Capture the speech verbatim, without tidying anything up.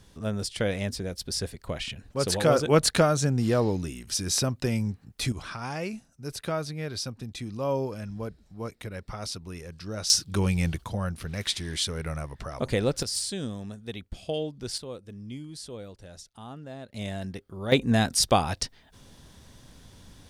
Then let's try to answer that specific question. What's so what ca- what's causing the yellow leaves? Is something too high that's causing it? Is something too low? And what, what could I possibly address going into corn for next year so I don't have a problem? Okay, let's assume that he pulled the soil, the new soil test on that and right in that spot.